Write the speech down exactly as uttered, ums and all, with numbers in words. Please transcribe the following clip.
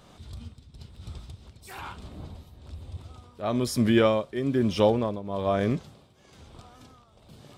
Da müssen wir in den Jonah nochmal rein.